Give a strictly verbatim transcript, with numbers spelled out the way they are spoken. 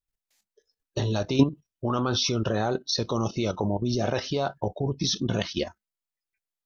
En latín, una mansión real se conocía como Villa Regia o Curtis Regia.